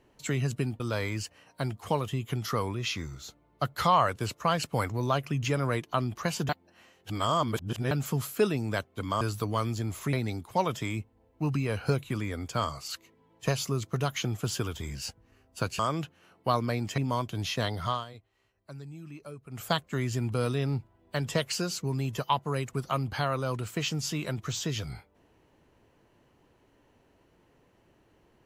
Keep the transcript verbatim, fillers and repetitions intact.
has been delays and quality control issues. A car at this price point will likely generate unprecedented demand, and fulfilling that demand as the ones in free quality will be a Herculean task. Tesla's production facilities, such as while maintaining Fremont and Shanghai, and the newly opened factories in Berlin and Texas will need to operate with unparalleled efficiency and precision.